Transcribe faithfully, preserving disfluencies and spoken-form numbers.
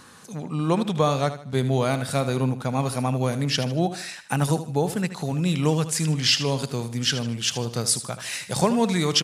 לא מדובר רק במרואיין אחד, היו לנו כמה וכמה מרואיינים שאמרו, אנחנו באופן עקרוני לא רצינו לשלוח את העובדים שלנו לשחוט התעסוקה. יכול מאוד להיות ש...